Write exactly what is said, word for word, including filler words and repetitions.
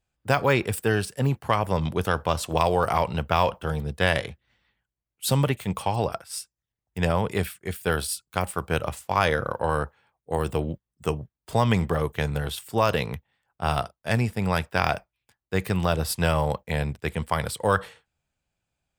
That way, if there's any problem with our bus while we're out and about during the day, somebody can call us. You know, if if there's, God forbid, a fire or or the the plumbing broke and there's flooding, uh, anything like that, they can let us know and they can find us. Or